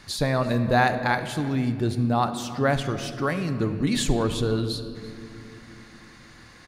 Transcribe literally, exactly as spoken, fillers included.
sound, and that actually does not stress or strain the resources